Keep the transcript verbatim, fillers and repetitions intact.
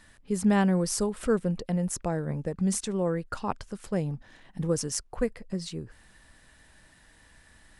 His manner was so fervent and inspiring that Mister Lorry caught the flame and was as quick as youth.